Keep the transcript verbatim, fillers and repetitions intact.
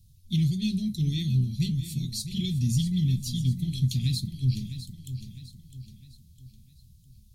Il revient donc au héros Rick Fox, pilote des Illuminati, de contrecarrer ce projet.